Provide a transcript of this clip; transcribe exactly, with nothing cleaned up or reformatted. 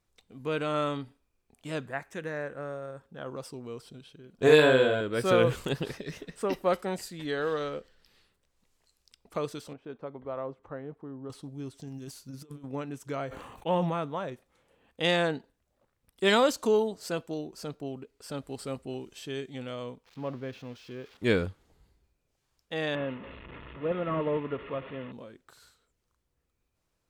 But um, yeah, back to that uh that Russell Wilson shit. Yeah, back so, to that. So fucking Sierra posted some shit talking about I was praying for Russell Wilson. This is want this guy all my life, and you know it's cool, simple, simple, simple, simple shit. You know, motivational shit. Yeah. And women all over the fucking like